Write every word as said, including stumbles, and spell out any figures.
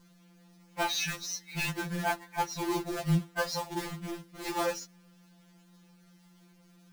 Das Schiffshebewerk hat so oben als auch unten jeweils